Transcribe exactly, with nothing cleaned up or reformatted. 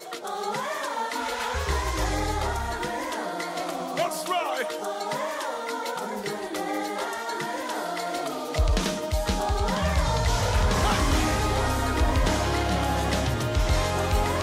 That's right.